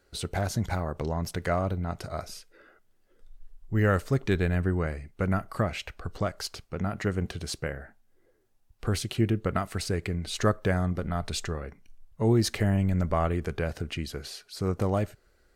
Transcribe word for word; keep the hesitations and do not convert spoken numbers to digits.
Surpassing power belongs to God and not to us. We are afflicted in every way, but not crushed, perplexed, but not driven to despair, persecuted but not forsaken, struck down but not destroyed, always carrying in the body the death of Jesus, so that the life